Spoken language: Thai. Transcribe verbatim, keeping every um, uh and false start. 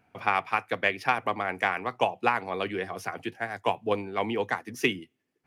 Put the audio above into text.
สภาพัฒน์กับแบงก์ชาติประมาณการว่ากรอบล่างของเราอยู่แถว สามจุดห้า กรอบบนเรามีโอกาสถึงสี่